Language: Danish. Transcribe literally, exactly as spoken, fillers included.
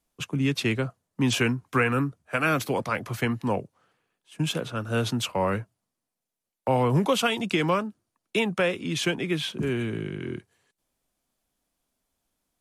skulle lige at tjekke min søn, Brennan. Han er en stor dreng på femten år. Synes altså, han havde sådan en trøje. Og hun går så ind i gemmeren, ind bag i Sønnekes øh,